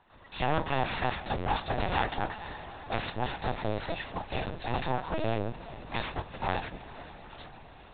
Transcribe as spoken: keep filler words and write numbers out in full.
Schade, fast und machte der Leiter. Es machte riesig vor ihren Seite Kollegen. Es war Pfeifen.